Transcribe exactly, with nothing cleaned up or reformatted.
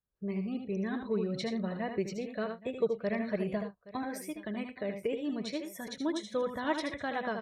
मैंने बिना भूयोजन वाला बिजली का एक उपकरण खरीदा और उसे कनेक्ट करते ही मुझे सचमुच जोरदार झटका लगा।